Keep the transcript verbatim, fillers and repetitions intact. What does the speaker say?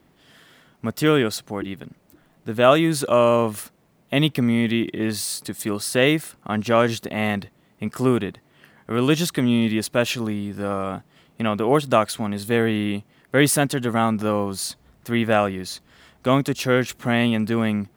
material support even. The values of any community is to feel safe, unjudged, and included. A religious community, especially the, you know, the Orthodox one, is very, very centered around those three values. Going to church, praying, and doing